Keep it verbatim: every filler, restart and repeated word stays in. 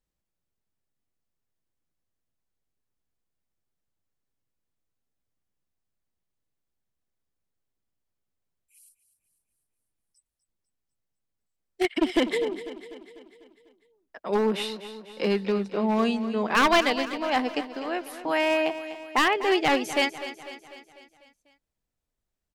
Ush, el último, uy, no. Ah, bueno, el último viaje que tuve fue, ah, el de Villavicencio.